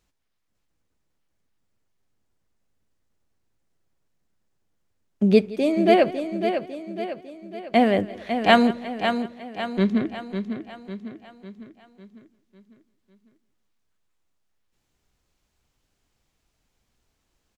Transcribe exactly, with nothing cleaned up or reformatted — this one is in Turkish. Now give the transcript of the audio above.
Gittiğinde evet. Yani, yani, hı hı, hı hı, hı hı.